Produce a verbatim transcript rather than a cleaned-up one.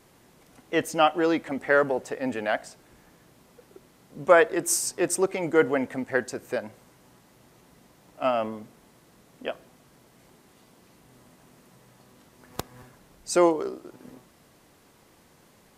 it's not really comparable to Nginx, but it's, it's looking good when compared to Thin. Um, yeah. So